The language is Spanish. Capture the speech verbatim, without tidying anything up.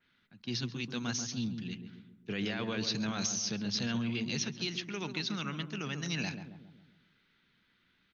Aquí es un poquito más simple, pero allá igual suena más, suena, suena muy bien. Eso aquí, el choclo con queso normalmente lo venden en la,